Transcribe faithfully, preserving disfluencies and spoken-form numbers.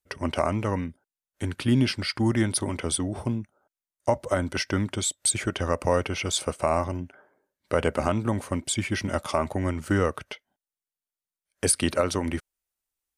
unter anderem in klinischen Studien zu untersuchen, ob ein bestimmtes psychotherapeutisches Verfahren bei der Behandlung von psychischen Erkrankungen wirkt. Es geht also um die